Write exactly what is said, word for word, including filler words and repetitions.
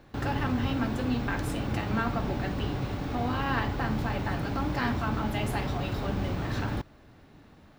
ก็ทำให้มักจะมีปากเสียงกันมากกว่าปกติเพราะว่าต่างฝ่ายต่างก็ต้องการความเอาใจใส่ของอีกคนหนึ่งนะคะ